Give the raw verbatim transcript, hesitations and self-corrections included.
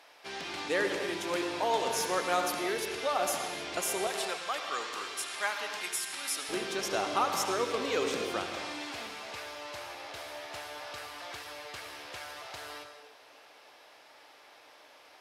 There you can enjoy all of Smart Mouth's beers, plus a selection of microbrews crafted exclusively just a hop's throw from the oceanfront.